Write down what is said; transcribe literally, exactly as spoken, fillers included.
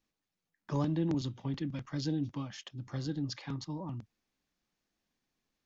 Glendon was appointed by President Bush to the President's Council on